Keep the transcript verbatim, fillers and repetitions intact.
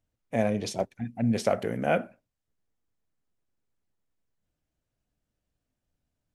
and I need to stop. I need to stop doing that.